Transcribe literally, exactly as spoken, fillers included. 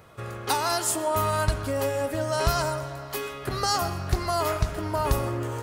I just wanna give you love. Come on, come on, come on.